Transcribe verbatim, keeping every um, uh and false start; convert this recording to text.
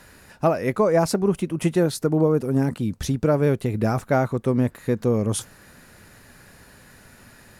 Ale jako já se budu chtít určitě s tebou bavit o nějaký přípravě, o těch dávkách, o tom, jak je to roz...